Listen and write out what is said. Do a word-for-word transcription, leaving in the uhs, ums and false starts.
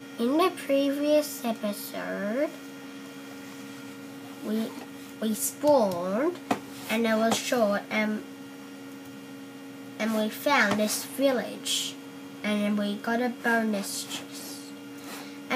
In the previous episode, we we spawned, and it was short, and and we found this village, and then we got a bonus chest.